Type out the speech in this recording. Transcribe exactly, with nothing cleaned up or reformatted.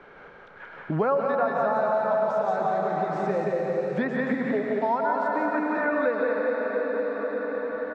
Well did Isaiah prophesy when he said, "This people honors me with their lips,